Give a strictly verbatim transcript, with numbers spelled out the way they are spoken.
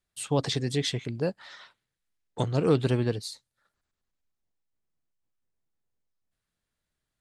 su ateş edecek şekilde onları öldürebiliriz.